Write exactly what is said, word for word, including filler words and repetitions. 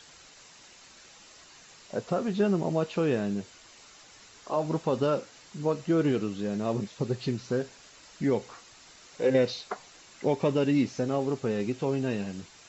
E, tabii canım, amaç o yani. Avrupa'da bak görüyoruz yani, Avrupa'da kimse yok. Eğer o kadar iyiysen Avrupa'ya git oyna yani.